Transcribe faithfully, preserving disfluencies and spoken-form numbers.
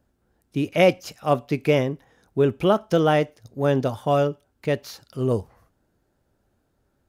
The edge of the can will block the light when the oil gets low.